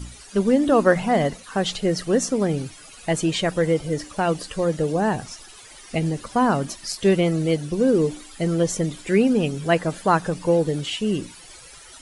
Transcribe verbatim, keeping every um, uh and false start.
The wind overhead hushed his whistling as he shepherded his clouds toward the west, and the clouds stood in mid-blue and listened dreaming like a flock of golden sheep.